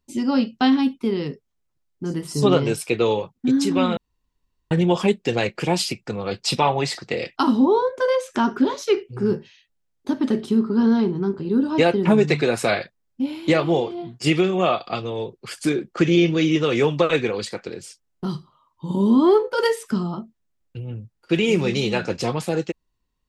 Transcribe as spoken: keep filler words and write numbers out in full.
すごいいっぱい入ってるのですよね。そうなんですけど、一番うん。何も入ってないクラシックのが一番美味しくて、あ、本当ですか？クラシッうん。ク食べた記憶がないの。なんかいろいろ入っいや、食べててるんですね。ください。えいや、もうー、自分は、あの、普通、クリーム入りのよんばいぐらい美味しかったです。あ、本当ですか？うん。クリえームになんか邪魔されて